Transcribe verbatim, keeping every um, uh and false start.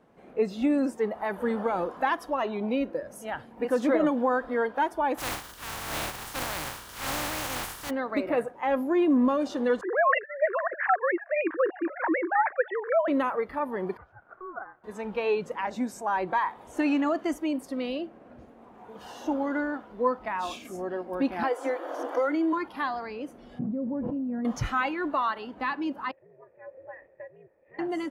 is used in every road. That's why you need this. Yeah, because you're going to work your, that's why it's incinerator. Because every motion, there's really not recovering because is engaged as you slide back. So you know what this means to me? Shorter workouts. Shorter workouts. Because you're burning more calories, you're working your entire body. That means I can work out less. That means ten minutes